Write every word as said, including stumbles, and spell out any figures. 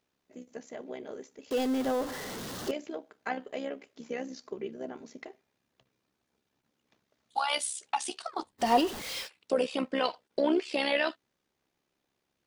artista sea bueno de este género? ¿Qué es lo, algo, hay algo que quisieras descubrir de la música? Pues así como tal, por ejemplo, un género